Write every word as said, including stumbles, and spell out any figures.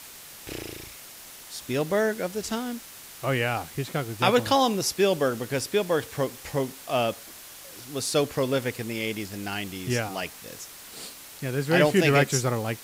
Spielberg of the time. Oh yeah, Hitchcock was. I would call him the Spielberg because Spielberg pro, pro, uh, was so prolific in the eighties and nineties, yeah. like this. Yeah, there's very few directors that are like